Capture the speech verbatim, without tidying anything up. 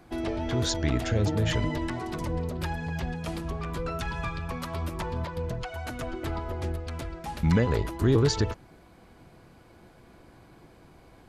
Two-speed transmission. Many realistic